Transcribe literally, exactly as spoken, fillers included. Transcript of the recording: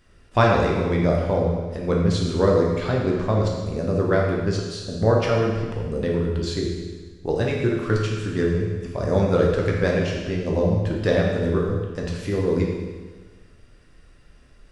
Finally, when we got home, and when Missus Roylake kindly promised me another round of visits and more charming people in the neighborhood to see, will any good Christian forgive me if I own that I took advantage of being alone to damn the neighborhood and to feel relief?